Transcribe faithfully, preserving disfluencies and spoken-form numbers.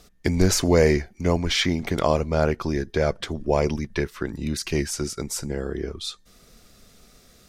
In this way, no machine can automatically adapt to widely different use cases and scenarios.